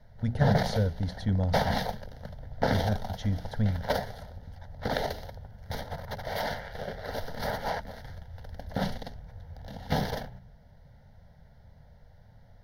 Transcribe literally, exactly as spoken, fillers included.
We cannot serve these two masters. We have to choose between them.